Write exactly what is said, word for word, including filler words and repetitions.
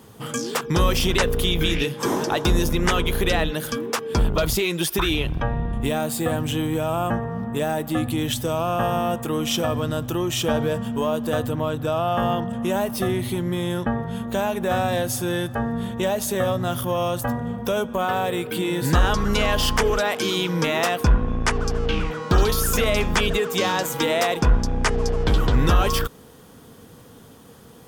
Мы очень редкие виды, один из немногих реальных во всей индустрии. Я съем живьем, я дикий что, трущоба на трущобе, вот это мой дом. Я тихий мил, когда я сыт, я сел на хвост той пари кис. На мне шкура и мех, пусть все видят, я зверь. Ночь